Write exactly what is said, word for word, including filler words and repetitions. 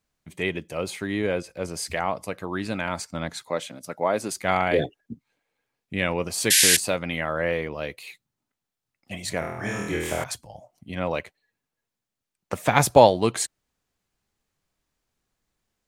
if data does for you as, as a scout, it's like a reason to ask the next question. It's like, why is this guy, yeah. you know, with a six or a seven E R A, like, and he's got a really good fastball, you know, like the fastball looks